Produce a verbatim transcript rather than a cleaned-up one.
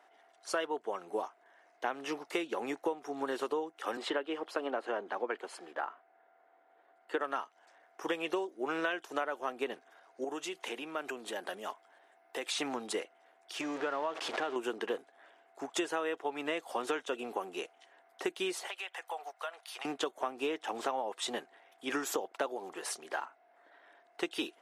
사이버보안과 남중국해 영유권 부문에서도 견실하게 협상에 나서야 한다고 밝혔습니다. 그러나 불행히도 오늘날 두 나라 관계는 오로지 대립만 존재한다며 백신 문제, 기후변화와 기타 도전들은 국제사회 범위 내 건설적인 관계, 특히 세계 패권국 간 기능적 관계의 정상화 없이는 이룰 수 없다고 강조했습니다. 특히